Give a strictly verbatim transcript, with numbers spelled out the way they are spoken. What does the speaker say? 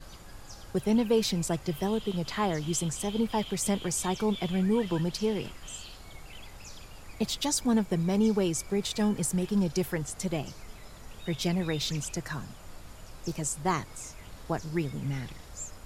with innovations like developing a tire using seventy-five percent recycled and renewable materials. It's just one of the many ways Bridgestone is making a difference today, for generations to come, because that's what really matters.